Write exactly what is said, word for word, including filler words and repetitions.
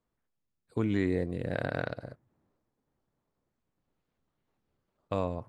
قول لي يعني اه. آه.